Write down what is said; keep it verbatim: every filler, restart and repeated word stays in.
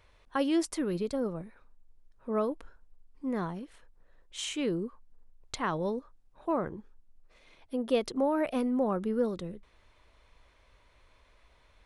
I used to read it over. Rope, knife, shoe, towel, horn, and get more and more bewildered.